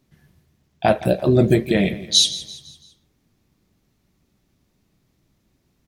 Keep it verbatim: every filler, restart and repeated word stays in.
At the Olympic Games.